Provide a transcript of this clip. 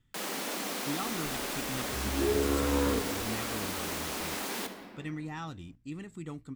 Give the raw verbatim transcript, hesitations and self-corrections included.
We all know that keeping up with the Joneses is never a good idea. But in reality, even if we don't